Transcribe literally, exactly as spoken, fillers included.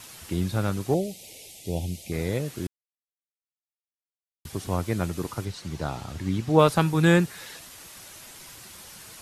인사 나누고 또 함께 또 소소하게 나누도록 하겠습니다. 그리고 이 부와 삼 부는